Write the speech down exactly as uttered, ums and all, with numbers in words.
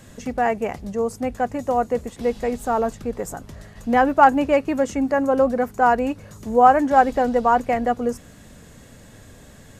ਦੋਸ਼ੀ ਪਾਇਆ ਗਿਆ ਜੋ ਉਸਨੇ ਕਥਿਤ ਤੌਰ ਤੇ ਪਿਛਲੇ ਕਈ ਸਾਲਾਂ 'ਚ ਕੀਤੇ ਸਨ। ਨਿਆਂ ਵਿਭਾਗ ਨੇ ਕਿਹਾ ਕਿ ਵਾਸ਼ਿੰਗਟਨ ਵੱਲੋਂ ਗ੍ਰਿਫਤਾਰੀ ਵਾਰੰਟ ਜਾਰੀ ਕਰਨ ਦੇ ਬਾਅਦ ਕੈਨੇਡਾ ਪੁਲਿਸ